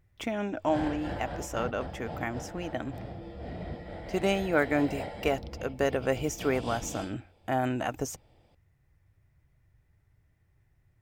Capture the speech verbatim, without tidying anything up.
Patreon-only episode of True Crime Sweden. Today you are going to get a bit of a history lesson, and at the